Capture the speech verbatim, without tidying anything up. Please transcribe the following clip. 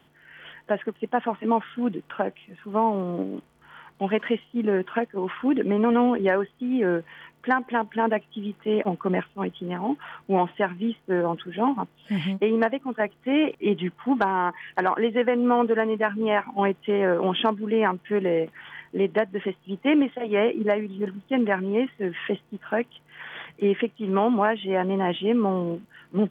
parce que c'est pas forcément food truck. Souvent, on, on rétrécit le truck au food, mais non, non, il y a aussi euh, plein, plein, plein d'activités en commerçant itinérant ou en service euh, en tout genre. Mmh. Et il m'avait contacté et du coup, ben, alors les événements de l'année dernière ont été, euh, ont chamboulé un peu les, les dates de festivités, mais ça y est, il a eu lieu le week-end dernier, ce Festi Truck. Et effectivement, moi, j'ai aménagé mon, mon